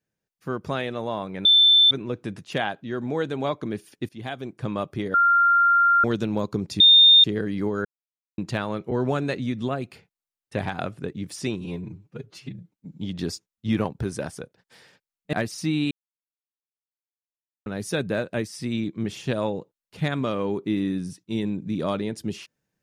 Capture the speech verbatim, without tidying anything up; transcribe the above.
for playing along. And I haven't looked at the chat. You're more than welcome. If, if you haven't come up here, more than welcome to share your talent or one that you'd like to have that you've seen, but you, you just, you don't possess it. And I see, when I said that, I see Michelle Camo is in the audience. Michelle,